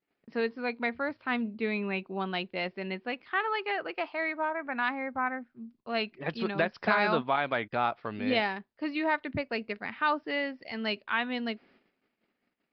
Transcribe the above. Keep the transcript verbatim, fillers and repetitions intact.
So it's like my first time doing like one like this, and it's like kind of like a like a Harry Potter, but not Harry Potter, like that's you know that's kind of the vibe I got from it. Yeah, because you have to pick like different houses, and like I'm in like